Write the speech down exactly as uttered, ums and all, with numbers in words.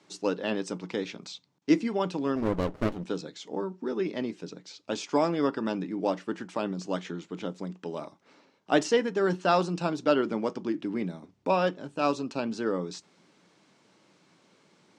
slit and its implications. If you want to learn more about quantum physics, or really any physics, I strongly recommend that you watch Richard Feynman's lectures, which I've linked below. I'd say that they're a thousand times better than What the Bleep Do We Know, but a thousand times zero is